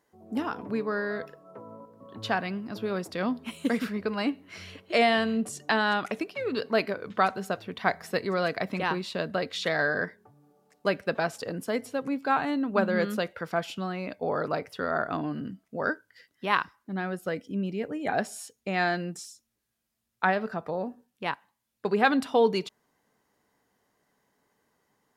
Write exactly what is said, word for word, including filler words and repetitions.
Yeah, we were chatting, as we always do, very frequently. And um, I think you like brought this up through text that you were like, I think yeah. we should like share like the best insights that we've gotten, whether mm-hmm. it's like professionally or like through our own work. Yeah. And I was like, immediately, yes. And I have a couple. Yeah. But we haven't told each